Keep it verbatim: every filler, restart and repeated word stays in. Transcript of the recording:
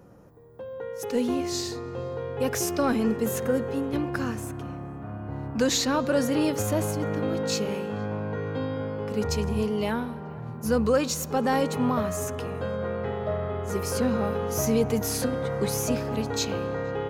Стоїш, як стогін під склепінням казки, душа прозріє всесвітом очей, кричить гілля, з облич спадають маски, зі всього світить суть усіх речей.